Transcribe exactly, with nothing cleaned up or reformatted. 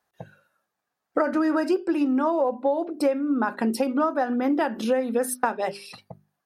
Rydw i wedi blino o bob dim ac yn teimlo fel mynd adre i fy stafell.